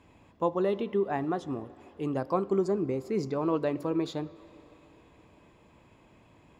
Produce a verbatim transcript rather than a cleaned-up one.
popularity too, and much more. In the conclusion, based on all the information